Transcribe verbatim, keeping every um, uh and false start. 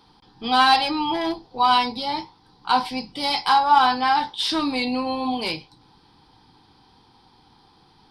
mwarimu wanjye afite abana cumi n'umwe.